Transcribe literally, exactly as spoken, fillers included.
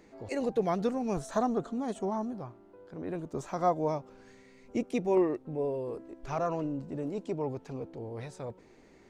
이런 것도 만들어 놓으면 사람들 겁나게 좋아합니다. 그럼 이런 것도 사가고 이끼볼 뭐 달아놓은 이런 이끼볼 같은 것도 해서